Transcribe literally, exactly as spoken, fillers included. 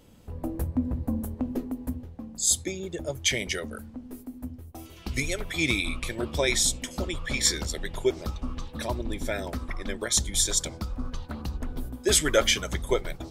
Speed of changeover. The M P D can replace twenty pieces of equipment commonly found in a rescue system. This reduction of equipment